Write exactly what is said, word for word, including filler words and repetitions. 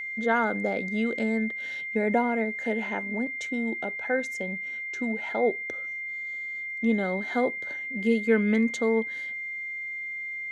job that you and your daughter could have went to a person to help, you know, help get your mental